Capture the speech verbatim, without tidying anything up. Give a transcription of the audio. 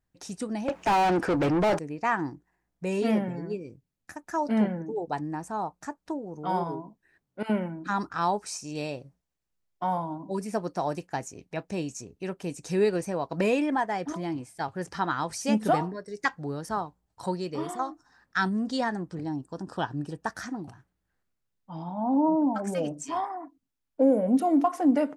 기존에 했던 그 멤버들이랑 매일매일 음, 카카오톡으로 음, 만나서 카톡으로 어, 음, 밤 아홉 시에 어, 어디서부터 어디까지 몇 페이지 이렇게 이제 계획을 세워. 그러니까 매일마다의 분량이 있어. 그래서 밤 아홉 시에 그 진짜? 멤버들이 딱 모여서 거기에 대해서 암기하는 분량이 있거든. 그걸 암기를 딱 하는 거야. 아, 어머. 빡세겠지? 어, 엄청 빡센데?